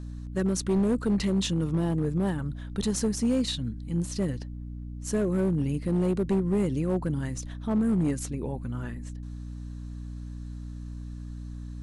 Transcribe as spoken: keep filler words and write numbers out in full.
There must be no contention of man with man, but association instead. So only can labour be really organised, harmoniously organised.